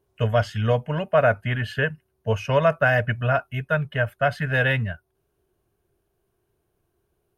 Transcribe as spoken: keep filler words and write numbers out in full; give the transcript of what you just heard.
Το Βασιλόπουλο παρατήρησε πως όλα τα έπιπλα ήταν και αυτά σιδερένια.